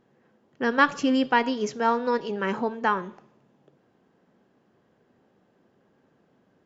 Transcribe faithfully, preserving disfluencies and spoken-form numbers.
Lemak Cili Padi is well known in my hometown